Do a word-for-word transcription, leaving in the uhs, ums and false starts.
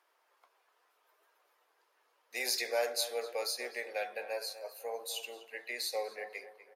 These demands were perceived in London as affronts to British sovereignty.